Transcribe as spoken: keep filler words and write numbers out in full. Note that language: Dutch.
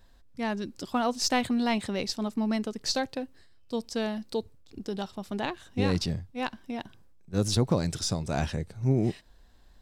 ja, de, de, gewoon altijd stijgende lijn geweest. Vanaf het moment dat ik startte tot, uh, tot de dag van vandaag. Ja. Jeetje. Ja, ja. Dat is ook wel interessant eigenlijk. Hoe...